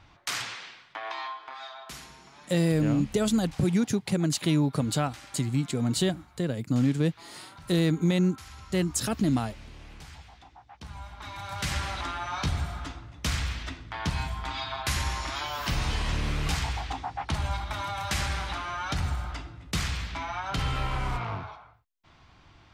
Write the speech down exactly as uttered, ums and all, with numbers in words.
Øhm, ja. Det er jo sådan, at på YouTube kan man skrive kommentarer til de videoer, man ser. Det er der ikke noget nyt ved. Øhm, men den trettende maj,